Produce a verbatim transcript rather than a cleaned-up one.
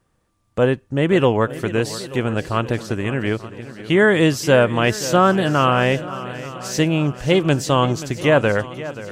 But it, maybe it'll work maybe for this, work. given the context of the interview. Here is uh, my son and I singing Pavement songs together